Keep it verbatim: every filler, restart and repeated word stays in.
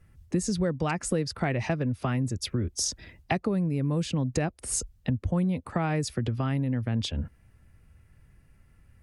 This is where Black Slave's Cry to Heaven finds its roots, echoing the emotional depths and poignant cries for divine intervention.